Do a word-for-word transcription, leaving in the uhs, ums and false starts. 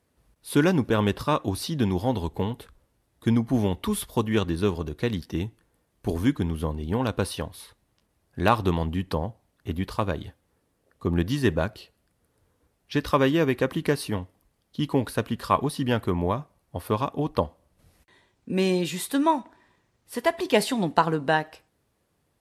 Cela nous permettra aussi de nous rendre compte que nous pouvons tous produire des œuvres de qualité, pourvu que nous en ayons la patience. L'art demande du temps et du travail. Comme le disait Bach, « J'ai travaillé avec application. Quiconque s'appliquera aussi bien que moi en fera autant. » Mais justement, cette application dont parle Bach,